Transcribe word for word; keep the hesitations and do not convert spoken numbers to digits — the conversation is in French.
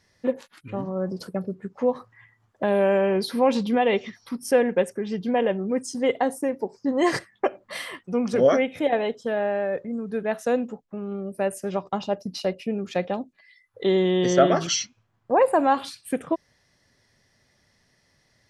genre mmh. euh, des trucs un peu plus courts. Euh, souvent, j'ai du mal à écrire toute seule parce que j'ai du mal à me motiver assez pour finir. Donc, je ouais. coécris avec euh, une ou deux personnes pour qu'on fasse genre un chapitre chacune ou chacun. Et, Et ça marche? Ouais, ça marche. C'est trop.